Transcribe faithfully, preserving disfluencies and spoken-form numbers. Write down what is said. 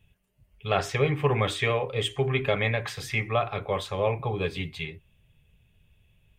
La seva informació és públicament accessible a qualsevol que ho desitgi.